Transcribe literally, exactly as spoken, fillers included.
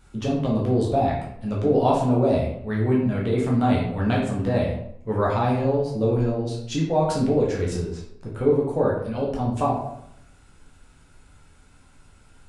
He jumped on the bull's back, and the bull off and away, where you wouldn't know day from night or night from day, over high hills, low hills, sheep walks and bullet traces, the Cove of Cork and Old Tom Fopp.